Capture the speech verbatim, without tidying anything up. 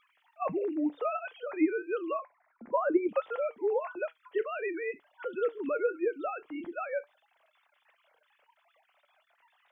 ابو موسیٰ اشعری رضی اللہ والی بصرت وعلم کے بارے میں حضرت عمر رضی اللہ کی ہدایت